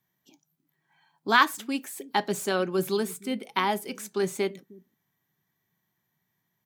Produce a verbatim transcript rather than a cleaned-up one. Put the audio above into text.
Last week's episode was listed as explicit